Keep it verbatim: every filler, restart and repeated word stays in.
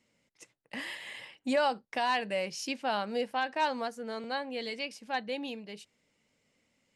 Yok kardeş şifa müfa kalmasın ondan gelecek şifa demeyeyim de.